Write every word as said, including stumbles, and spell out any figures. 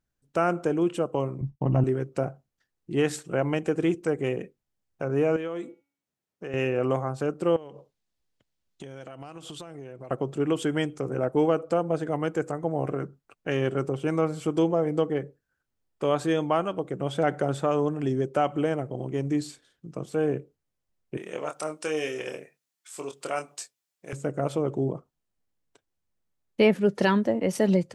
constante lucha por, por la libertad. Y es realmente triste que a día de hoy eh, los ancestros que derramaron su sangre para construir los cimientos de la Cuba actual básicamente están como re- eh, retorciéndose en su tumba viendo que todo ha sido en vano porque no se ha alcanzado una libertad plena, como quien dice. Entonces, sí, es bastante frustrante este caso de Cuba. Sí, es frustrante, esa es la historia.